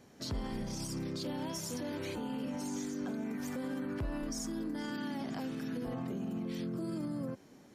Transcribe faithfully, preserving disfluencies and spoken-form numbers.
Just, just a piece of the person that I could be. Ooh.